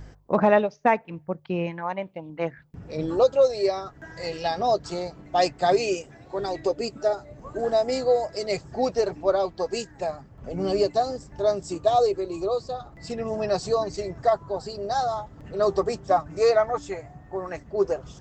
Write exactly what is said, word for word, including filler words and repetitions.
Ojalá los saquen porque no van a entender. El otro día, en la noche, Paiscaví, con autopista, un amigo en scooter por autopista, en una vía tan transitada y peligrosa, sin iluminación, sin casco, sin nada, en la autopista, diez de la noche, con un scooter.